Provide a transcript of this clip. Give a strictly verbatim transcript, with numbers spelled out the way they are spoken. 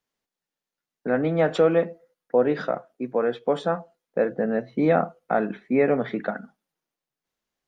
la Niña Chole, por hija y por esposa, pertenecía al fiero mexicano.